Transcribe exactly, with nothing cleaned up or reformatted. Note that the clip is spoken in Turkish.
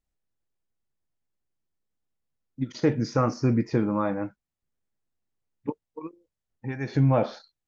Yüksek lisansı bitirdim aynen. Doktora hedefim var.